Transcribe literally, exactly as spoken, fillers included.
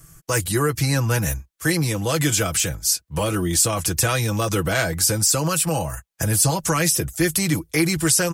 Like European linen, premium luggage options, buttery soft Italian leather bags, and so much more. And it's all priced at fifty to eighty percent